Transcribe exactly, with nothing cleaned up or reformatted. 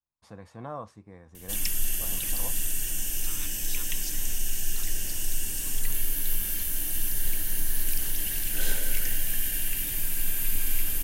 seleccionado, así que si querés puedes empezar vos.